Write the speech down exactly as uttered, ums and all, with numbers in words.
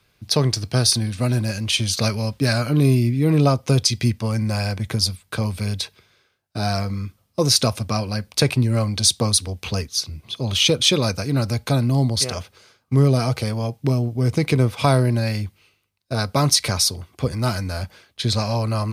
talking to the person who's running it, and she's like, well, yeah, only you're only allowed thirty people in there because of COVID. Um, other stuff about like taking your own disposable plates and all the shit, shit like that, you know, the kind of normal yeah. stuff. And we were like, okay, well, well, we're thinking of hiring a uh, bouncy castle, putting that in there. She's like, oh no, I'm